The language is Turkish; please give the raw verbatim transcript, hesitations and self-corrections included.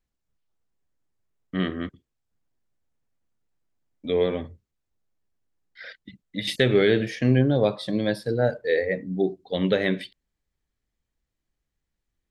Hı hı, doğru. İşte böyle düşündüğünde bak şimdi mesela e, bu konuda hemfikiriz.